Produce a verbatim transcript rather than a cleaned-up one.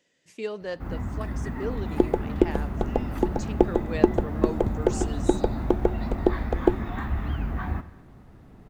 Feel that the flexibility you might have to tinker with remote versus